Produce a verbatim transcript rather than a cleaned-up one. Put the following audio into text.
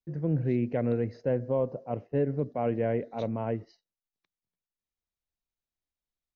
Nid fy nghri gan yr Eisteddfod ar ffurf y bariau ar y maes.